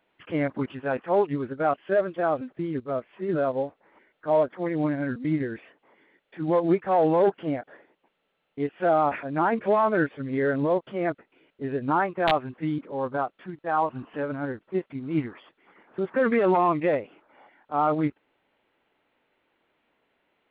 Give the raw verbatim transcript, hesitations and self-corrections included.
camp, which, as I told you, was about seven thousand feet above sea level, call it twenty-one hundred meters, to what we call low camp. It's uh, nine kilometers from here, and low camp is at nine thousand feet, or about two thousand seven hundred fifty meters. So it's going to be a long day. Uh, we